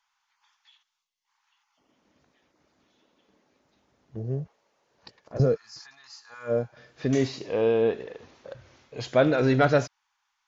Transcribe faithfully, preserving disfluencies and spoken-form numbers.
Mhm. Also, das finde ich, äh, finde ich äh, spannend. Also ich mache das.